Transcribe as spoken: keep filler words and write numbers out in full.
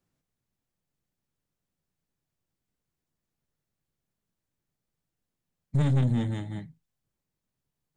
हम्म हम्म हम्म हम्म हम्म।